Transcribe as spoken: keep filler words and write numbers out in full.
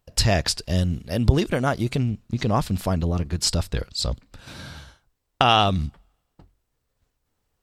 text, and and believe it or not, you can you can often find a lot of good stuff there. So, um,